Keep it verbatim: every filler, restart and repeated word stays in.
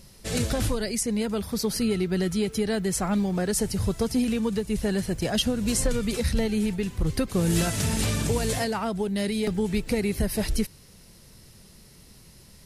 إيقاف رئيس النيابة الخصوصية لبلدية رادس عن ممارسة خطته لمدة ثلاثة أشهر بسبب إخلاله بالبروتوكول. والألعاب النارية بكارثة في احتفال